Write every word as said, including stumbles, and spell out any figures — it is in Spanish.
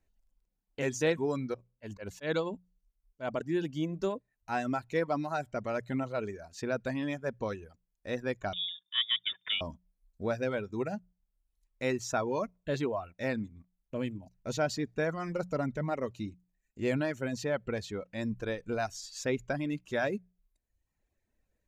El, el segundo. El tercero. Pero a partir del quinto... Además que vamos a destapar aquí una realidad. Si la tahini es de pollo, es de carne o es de verdura, el sabor es igual. Es el mismo. Lo mismo. O sea, si usted va a un restaurante marroquí y hay una diferencia de precio entre las seis tahinis que hay,